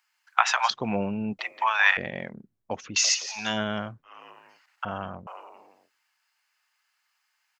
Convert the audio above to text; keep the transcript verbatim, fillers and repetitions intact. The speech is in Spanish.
Hacemos como un tipo de oficina, ah,